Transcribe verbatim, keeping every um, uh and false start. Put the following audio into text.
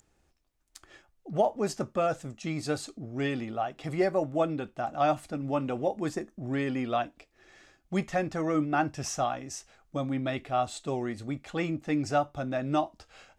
What was the birth of Jesus really like? Have you ever wondered that? I often wonder, what was it really like? We tend to romanticize when we make our stories. We clean things up and they're not